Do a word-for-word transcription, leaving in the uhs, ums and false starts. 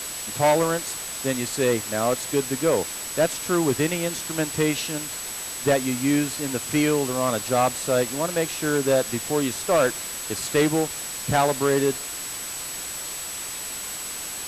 tolerance, then you say, now it's good to go. That's true with any instrumentation that you use in the field or on a job site. You want to make sure that before you start, it's stable, calibrated,